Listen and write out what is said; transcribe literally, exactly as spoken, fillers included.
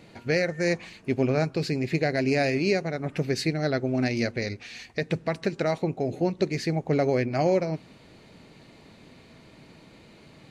verdes y por lo tanto significa calidad de vida para nuestros vecinos de la comuna de Illapel. Esto es parte del trabajo en conjunto que hicimos con la gobernadora,